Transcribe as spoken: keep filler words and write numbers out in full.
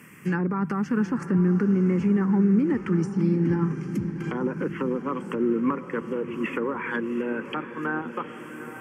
أربعة عشر شخصا من ضمن الناجين هم من التونسيين. على أثر غرق المركب في سواحل طرقنا